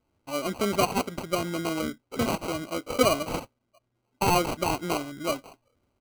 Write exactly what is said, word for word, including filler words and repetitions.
Uh, and things that happened to them when they were adopting a kid are not known. Like,